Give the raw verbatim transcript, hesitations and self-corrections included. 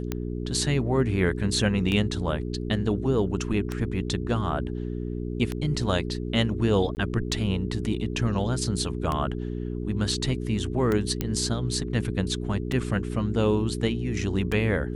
to say a word here concerning the intellect and the will which we attribute to God. If intellect and will appertain to the eternal essence of God, we must take these words in some significance quite different from those they usually bear.